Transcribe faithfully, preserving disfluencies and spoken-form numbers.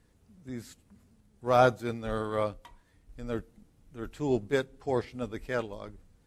these rods in their uh, in their their tool bit portion of the catalog.